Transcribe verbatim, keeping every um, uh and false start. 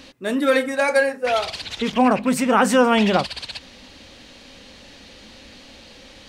நெஞ்சு வலிக்குதுடா கணேசா. போங்கடா போய் சீக்கிரம் ஆசீர்வாதம் வாங்கிக்கடா.